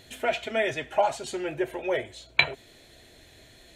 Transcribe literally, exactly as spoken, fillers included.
Fresh tomatoes, they process them in different ways.